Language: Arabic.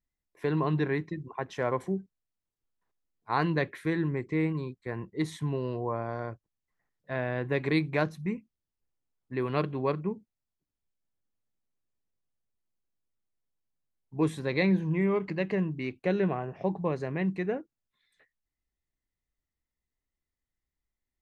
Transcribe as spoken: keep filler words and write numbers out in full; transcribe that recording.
فيلم اندر ريتد محدش يعرفه. عندك فيلم تاني كان اسمه ذا جريت جاتسبي، ليوناردو واردو. بص، ذا جانجز اوف نيويورك ده كان بيتكلم عن حقبة زمان كده.